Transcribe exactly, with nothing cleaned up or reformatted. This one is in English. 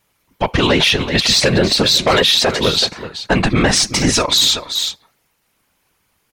Population is descendants of Spanish settlers and mestizos.